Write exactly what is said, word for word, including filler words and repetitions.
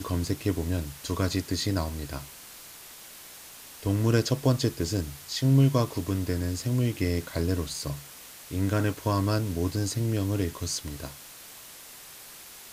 검색해보면 두 가지 뜻이 나옵니다. 동물의 첫 번째 뜻은 식물과 구분되는 생물계의 갈래로서 인간을 포함한 모든 생명을 일컫습니다.